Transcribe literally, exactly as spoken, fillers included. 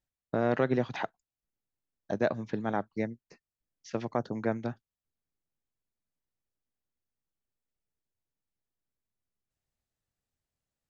فالراجل ياخد حقه. أدائهم في الملعب جامد، صفقاتهم جامدة.